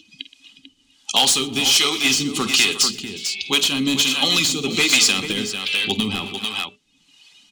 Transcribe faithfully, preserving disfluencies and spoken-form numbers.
Also, this show isn't for kids, which I mention only so the babies out there will know how.